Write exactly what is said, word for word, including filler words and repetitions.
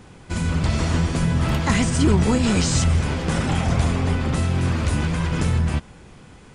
As you wish.